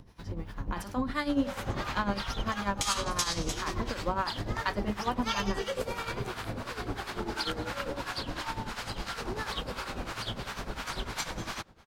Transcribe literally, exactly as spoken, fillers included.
ใช่ไหมคะอาจจะต้องให้ทานยาพาราอะไรอย่างนี้ค่ะถ้าเกิดว่าอาจจะเป็นเพราะว่าทำงานหนัก